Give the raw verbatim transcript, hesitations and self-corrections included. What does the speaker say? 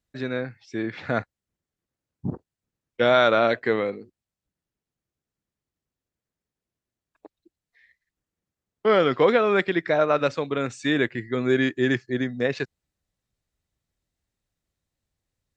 né? Você... Caraca, mano. Mano, qual que é o nome daquele cara lá da sobrancelha que quando ele, ele, ele mexe.